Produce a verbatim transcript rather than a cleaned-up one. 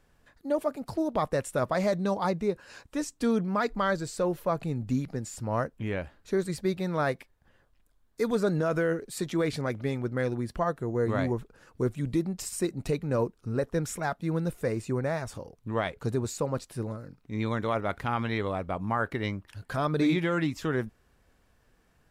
No fucking clue about that stuff. I had no idea. This dude, Mike Myers, is so fucking deep and smart. Yeah. Seriously speaking, like, it was another situation like being with Mary Louise Parker where right. you were, where if you didn't sit and take note, let them slap you in the face, you were an asshole. Right. Because there was so much to learn. And you learned a lot about comedy, a lot about marketing. Comedy. But you'd already sort of